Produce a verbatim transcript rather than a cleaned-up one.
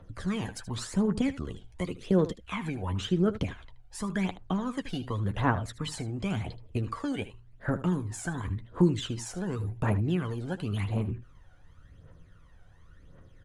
The plants were so deadly that it killed everyone she looked at, so that all the people in the palace were soon dead, including her own son, whom she slew by merely looking at him.